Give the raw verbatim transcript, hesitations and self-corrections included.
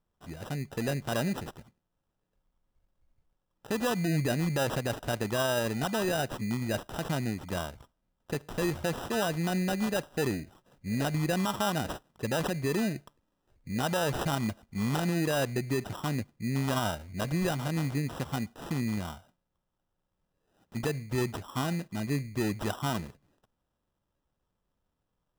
یا اصلا کلن فراموشش کنیم. کجا بودنی باشد از پردگر، نباید نیز از پس آموزگر. سکه خشته از من نگیرد فرو، نبیره مخوانست که باشد درو. نباشم من او را به دجهان نیار، نگیرم همین زین سخن نیار. اینجا دجهان منظور دجهان